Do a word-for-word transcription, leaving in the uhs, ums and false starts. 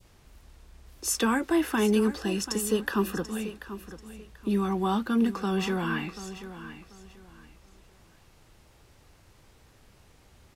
Start by finding a place to sit comfortably. You are welcome to close your eyes.